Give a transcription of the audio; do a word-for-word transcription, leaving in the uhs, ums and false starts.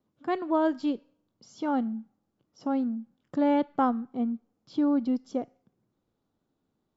Kanwaljit Soin, Claire Tham and Chew Joo Chiat.